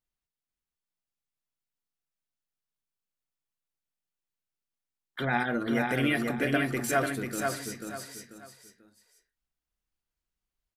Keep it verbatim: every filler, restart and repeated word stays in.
Claro, ya terminas completamente exhausto, entonces.